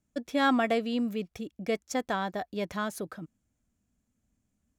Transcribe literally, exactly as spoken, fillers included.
അയോദ്ധ്യാമടവീം വിദ്ധി ഗച്ഛ താത യഥാസുഖം